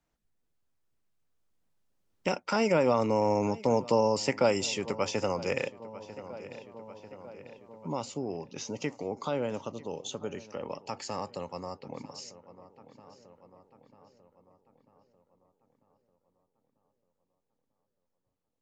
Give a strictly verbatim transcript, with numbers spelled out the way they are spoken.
いや、海外はあの、もともと世界一周とかしてたので、まあそうですね。結構海外の方と喋る機会はたくさんあったのかなと思います。